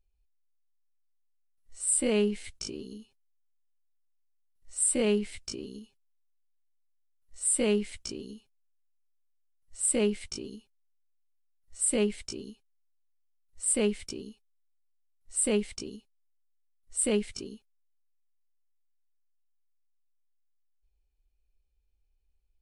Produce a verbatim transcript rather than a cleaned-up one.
safety, safety, safety, safety, safety, safety, safety, safety.